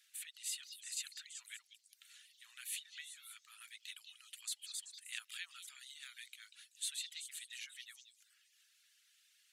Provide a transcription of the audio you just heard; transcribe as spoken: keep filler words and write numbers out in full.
on fait des, cir des circuits en vélo. Et on a filmé euh, avec des drones trois cent soixante. Et après, on a travaillé avec euh, une société qui fait des jeux vidéo.